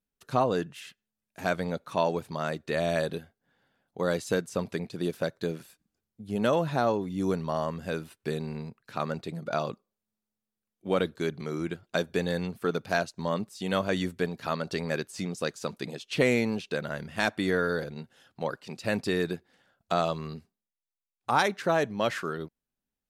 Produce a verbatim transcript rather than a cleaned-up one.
college having a call with my dad where I said something to the effect of, you know how you and Mom have been commenting about what a good mood I've been in for the past months? You know how you've been commenting that it seems like something has changed and I'm happier and more contented? Um, I tried mushroom